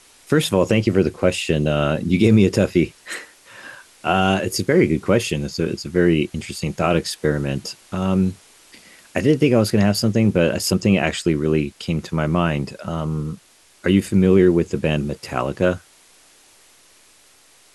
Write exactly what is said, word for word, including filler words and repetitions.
First of all, thank you for the question. Uh, you gave me a toughie. Uh, it's a very good question. It's a it's a very interesting thought experiment. Um, I didn't think I was going to have something, but something actually really came to my mind. Um, are you familiar with the band Metallica?